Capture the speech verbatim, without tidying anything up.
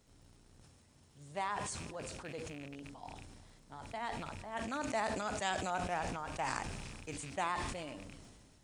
That's what's predicting the meatball. Not that, not that, not that, not that, not that, not that. It's that thing.